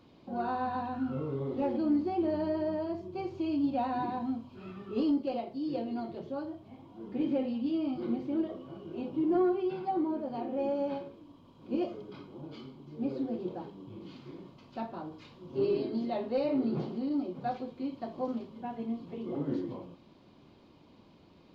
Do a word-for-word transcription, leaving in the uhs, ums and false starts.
Las doncelas te seguirán. En que la tía me noto sola, crece a vivir me sembra, et tu no vida amor darrer, que me souviens pas. Ça parle. Et ni l'albert, ni l'une, et pas parce que ça comme pas venus prier.